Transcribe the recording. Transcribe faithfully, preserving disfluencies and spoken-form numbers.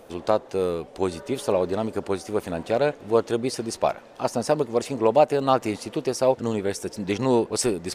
rezultat pozitiv sau la o dinamică pozitivă financiară vor trebui să dispară. Asta înseamnă că vor fi înglobate în alte institute sau în universități. Deci nu o să dispară